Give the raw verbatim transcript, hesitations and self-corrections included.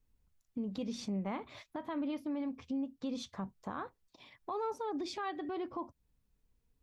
Hani girişinde. Zaten biliyorsun benim klinik giriş katta. Ondan sonra dışarıda böyle